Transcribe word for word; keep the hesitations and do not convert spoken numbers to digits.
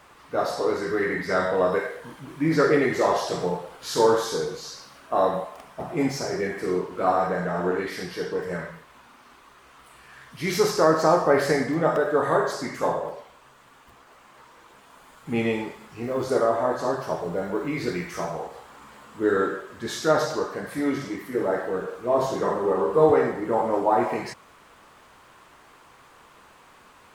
Gospel is a great example of it. These are inexhaustible sources of, of insight into God and our relationship with Him. Jesus starts out by saying, do not let your hearts be troubled. Meaning, He knows that our hearts are troubled and we're easily troubled. We're distressed, we're confused, we feel like we're lost, we don't know where we're going, we don't know why things